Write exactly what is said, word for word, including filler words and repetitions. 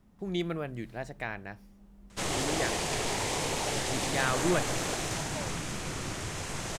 พรุ่งนี้มันวันหยุดราชการนะไม่อยากหยุดยาวด้วย